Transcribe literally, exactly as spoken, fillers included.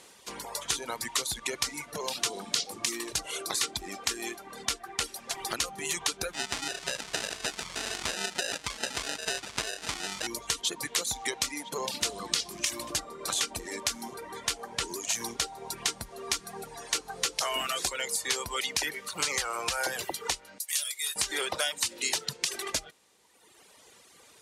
Say now because you get big bum, yeah. I said they play. I know be you could tell me. Say because you get big bum, you. I said they do, you. I wanna connect to your body, baby, come here online. Me I get to your time today.